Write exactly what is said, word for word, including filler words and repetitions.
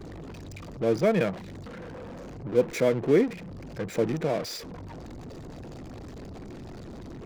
Lasagna. Gobchang Gui and Fajitas.